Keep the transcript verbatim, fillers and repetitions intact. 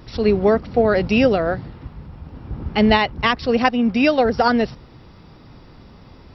actually work for a dealer, and that actually having dealers on this